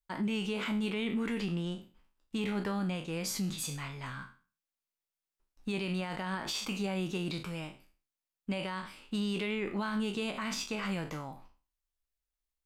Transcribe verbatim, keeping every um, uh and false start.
네게 한 일을 물으리니 이로도 내게 숨기지 말라. 예레미야가 시드기야에게 이르되 내가 이 일을 왕에게 아시게 하여도